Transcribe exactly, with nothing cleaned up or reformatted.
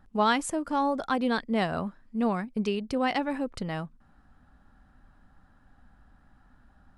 Why so called, I do not know, nor, indeed, do I ever hope to know.